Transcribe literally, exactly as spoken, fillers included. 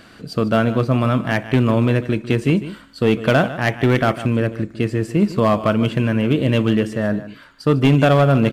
So దానికోసం మనం active now మీద క్లిక్ చేసి సో ఇక్కడ యాక్టివేట్ ఆప్షన్ మీద క్లిక్ చేసేసి సో ఆ పర్మిషన్ అనేవి ఎనేబుల్ చేసేయాలి. సో దీని తర్వాత